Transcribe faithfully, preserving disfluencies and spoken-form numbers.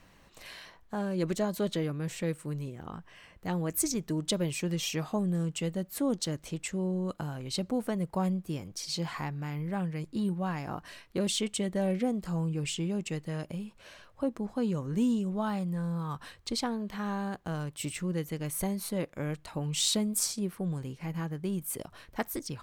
呃，也不知道作者有没有说服你哦。但我自己读这本书的时候呢，觉得作者提出呃有些部分的观点，其实还蛮让人意外哦。有时觉得认同，有时又觉得，诶，会不会有例外呢？哦，就像他呃举出的这个三岁儿童生气父母离开他的例子哦，他自己